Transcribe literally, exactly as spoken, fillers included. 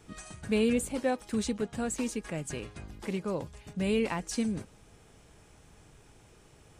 매일 새벽 두 시부터 세 시까지, 그리고 매일 아침